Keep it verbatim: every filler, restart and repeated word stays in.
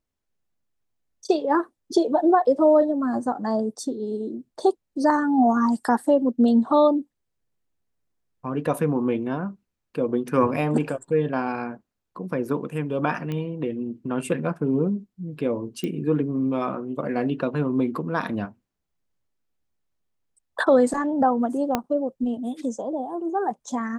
Chị á, chị vẫn vậy thôi nhưng mà dạo này chị thích ra ngoài cà phê một mình hơn. Họ đi cà phê một mình á, kiểu bình thường em đi cà phê là cũng phải dụ thêm đứa bạn ấy để nói chuyện các thứ. Kiểu chị du lịch ờ, gọi là đi cà phê một mình cũng lạ nhỉ. Thời gian đầu mà đi cà phê một mình ấy thì sẽ thấy rất là chán.